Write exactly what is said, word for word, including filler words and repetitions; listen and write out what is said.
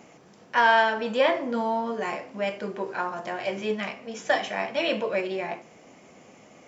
uh we didn't know like where to book our hotel as in like we search right then we book already right